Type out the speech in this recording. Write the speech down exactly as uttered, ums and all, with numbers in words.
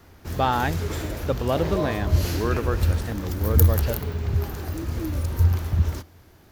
by the blood of the Lamb, the word of our testimony, and the word of our testimony.